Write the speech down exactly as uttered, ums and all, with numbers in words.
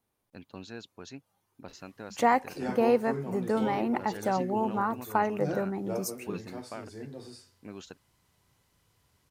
Entonces, pues sí, bastante, bastante Jack interesante. gave up the domain after Walmart filed a domain dispute. Me gustaría